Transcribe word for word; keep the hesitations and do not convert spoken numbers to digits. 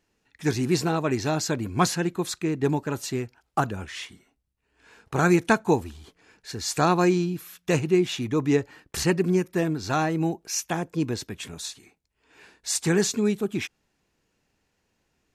kteří vyznávali zásady masarykovské demokracie a další. Právě takoví se stávají v tehdejší době předmětem zájmu státní bezpečnosti. Stělesňují totiž